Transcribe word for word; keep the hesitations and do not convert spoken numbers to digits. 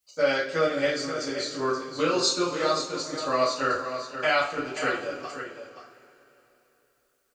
uh, Killian Hayes and Isaiah Stewart will still be on the Pistons roster after the trade deadline.